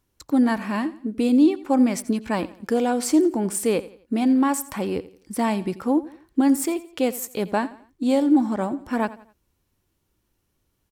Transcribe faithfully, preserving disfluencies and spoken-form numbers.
स्कुनारहा बेनि फरमेस्टनिफ्राय गोलावसिन गंसे मेनमास्ट थायो, जाय बेखौ मोनसे केत्च एबा इयल महराव फाराग खालामो।